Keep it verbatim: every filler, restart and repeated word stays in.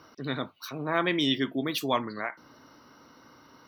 ครั้งหน้าไม่มีคือกูไม่ชวนมึงละ